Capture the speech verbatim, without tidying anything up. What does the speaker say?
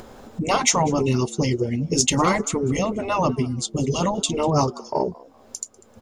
Natural vanilla flavoring is derived from real vanilla beans with little to no alcohol.